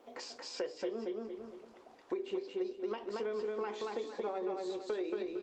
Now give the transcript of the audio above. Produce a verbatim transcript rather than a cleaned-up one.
setting, which is the maximum flash synchronizing speed.